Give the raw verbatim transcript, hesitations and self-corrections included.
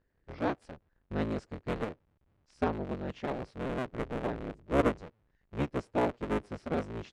сжаться на несколько лет. С самого начала своего пребывания в городе Вита сталкивается с различными